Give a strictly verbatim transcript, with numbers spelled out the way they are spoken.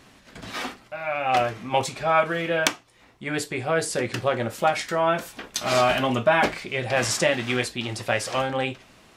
uh, multi-card reader, U S B host so you can plug in a flash drive, uh, and on the back it has a standard U S B interface only.